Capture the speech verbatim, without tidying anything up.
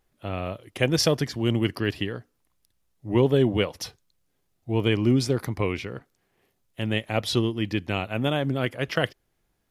Uh, can the Celtics win with grit here? Will they wilt? Will they lose their composure? And they absolutely did not. And then I mean, like I tracked